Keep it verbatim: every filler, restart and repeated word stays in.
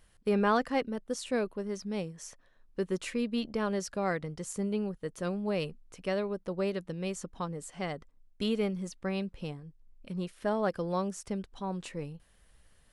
The Amalekite met the stroke with his mace, but the tree beat down his guard, and descending with its own weight, together with the weight of the mace upon his head, beat in his brain pan, and he fell like a long-stemmed palm tree.